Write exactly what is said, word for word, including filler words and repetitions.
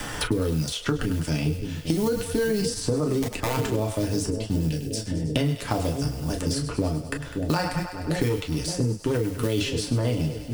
Twirling the stripping vane, he would very civilly come to offer his attendance and cover them with his cloak, like a courteous and very gracious man.